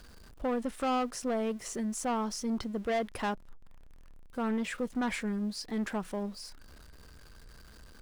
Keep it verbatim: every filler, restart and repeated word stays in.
Pour the frog's legs and sauce into the bread cup. Garnish with mushrooms and truffles.